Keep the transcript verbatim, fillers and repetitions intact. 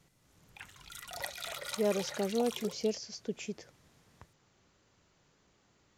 я расскажу о чем сердце стучит